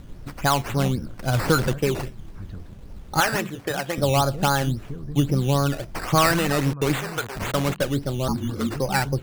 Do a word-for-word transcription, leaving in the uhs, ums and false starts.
counseling uh, certification. I'm interested. I think a lot of times we can learn a ton in education, but there's so much that we can learn in physical application.